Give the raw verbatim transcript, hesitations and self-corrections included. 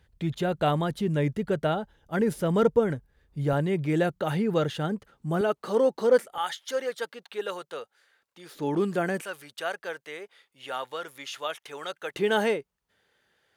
तिच्या कामाची नैतिकता आणि समर्पण याने गेल्या काही वर्षांत मला खरोखरच आश्चर्यचकित केलं होतं. ती सोडून जाण्याचा विचार करते यावर विश्वास ठेवणं कठीण आहे.